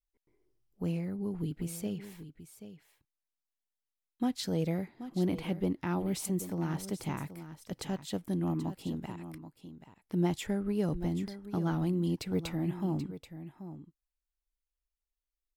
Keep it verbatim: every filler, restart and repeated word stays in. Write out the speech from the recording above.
Where will we be safe? We be safe? Much later, Much when later, it had been hours since the last attack, the last a touch of the normal, came, of back. the normal came back. The metro reopened, the metro reopened allowing me to return home. To return home.